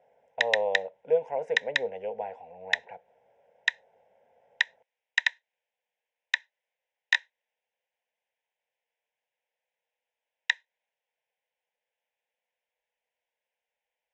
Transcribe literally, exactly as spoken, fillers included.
เอ่อเรื่องความรู้สึกไม่อยู่ในนโยบายของโรงแรมครับ